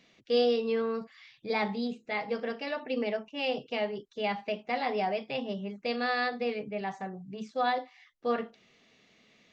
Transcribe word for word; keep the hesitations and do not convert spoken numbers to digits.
pequeños, la vista. Yo creo que lo primero que, que, avi- que afecta a la diabetes es el tema de, de la salud visual, porque